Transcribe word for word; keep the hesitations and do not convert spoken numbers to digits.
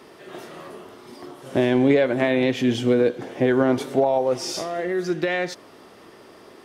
and we haven't had any issues with it. It runs flawless. All right, here's the dash.